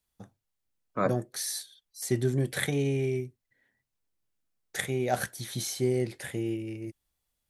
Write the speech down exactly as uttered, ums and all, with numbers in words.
Ouais. Donc c c'est devenu très très artificiel, très